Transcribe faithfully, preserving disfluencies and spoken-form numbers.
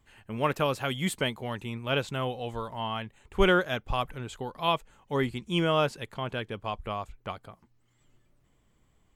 and want to tell us how you spent quarantine, let us know over on Twitter at popped underscore off, or you can email us at contact at popped off dot com.